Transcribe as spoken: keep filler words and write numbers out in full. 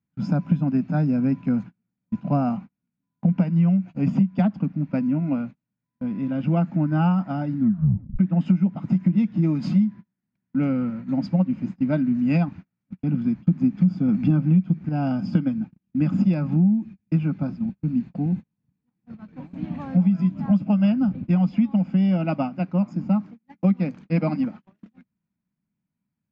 tout ça plus en détail avec euh, les trois compagnons, ici quatre compagnons, euh, et la joie qu'on a à une, dans ce jour particulier qui est aussi le lancement du Festival Lumière, auquel vous êtes toutes et tous bienvenus toute la semaine. Merci à vous, et je passe donc le micro. On visite, on se promène, et ensuite on fait euh, là-bas, d'accord, c'est ça? Ok, et eh ben on y va.